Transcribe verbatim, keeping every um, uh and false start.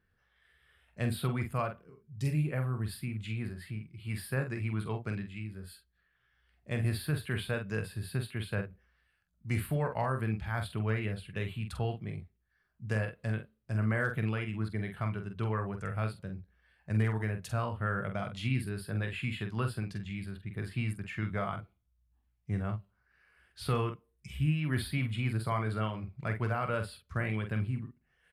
And so we thought, did he ever receive Jesus? He he said that he was open to Jesus. And his sister said this. His sister said, before Arvin passed away yesterday, he told me that an, an American lady was going to come to the door with her husband, and they were going to tell her about Jesus and that she should listen to Jesus because he's the true God, you know? So he received Jesus on his own, like without us praying with him. He